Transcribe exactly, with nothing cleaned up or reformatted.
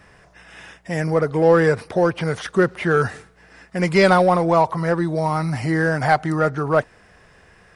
And what a glorious portion of Scripture. And again, I want to welcome everyone here and happy resurrection.